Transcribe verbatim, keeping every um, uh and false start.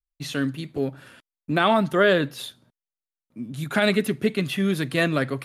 certain people. Now on Threads, you kind of get to pick and choose again, like, okay,